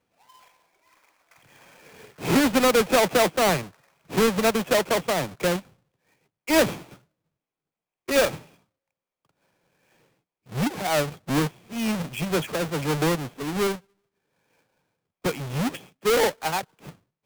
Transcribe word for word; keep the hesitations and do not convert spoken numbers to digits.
Here's another telltale sign. Here's another telltale sign, okay? If, if you have received Jesus Christ as your Lord and Savior, but you still act